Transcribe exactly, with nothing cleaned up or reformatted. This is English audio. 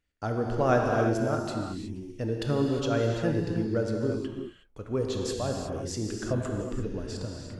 I replied that I was not too weak, in a tone which I intended to be resolute, but which, in spite of me, seemed to come from the pit of my stomach.